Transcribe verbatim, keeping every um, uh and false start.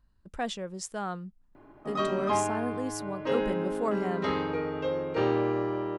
the pressure of his thumb. The door silently swung open before him.